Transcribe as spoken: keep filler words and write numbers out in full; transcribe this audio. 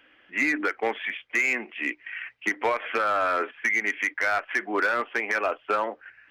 medida consistente que possa significar segurança em relação